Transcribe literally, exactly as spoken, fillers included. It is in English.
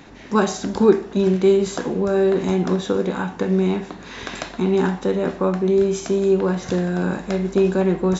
what's good in this world and also the aftermath, and then after that probably see what's the everything gonna go